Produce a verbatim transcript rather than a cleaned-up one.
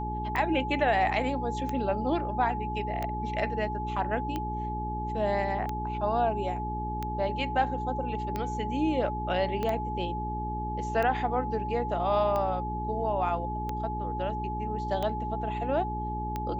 قبل كده عينيك ما تشوفي الا النور، وبعد كده مش قادرة تتحركي. فحوار يعني. فجيت بقى في الفترة اللي في النص دي آه، رجعت تاني. الصراحة برضو رجعت اه بقوة، وع- وخدت اوردرات كتير واشتغلت فترة حلوة. وجيت